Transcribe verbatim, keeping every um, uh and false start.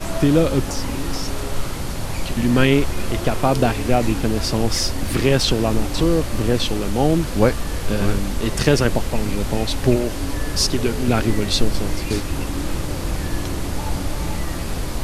T'es là optimiste que l'humain est capable d'arriver à des connaissances vraies sur la nature, vraies sur le monde, ouais. Euh, ouais. est très importante, je pense, pour ce qui est devenu la révolution scientifique.